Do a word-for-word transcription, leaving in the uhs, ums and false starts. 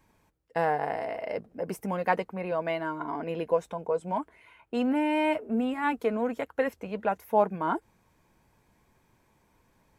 ε, επιστημονικά τεκμηριωμένα υλικό στον κόσμο. Είναι μια καινούργια εκπαιδευτική πλατφόρμα